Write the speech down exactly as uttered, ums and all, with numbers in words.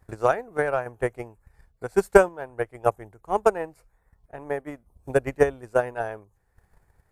design, where I am taking the system and breaking up into components, and maybe in the detailed design I am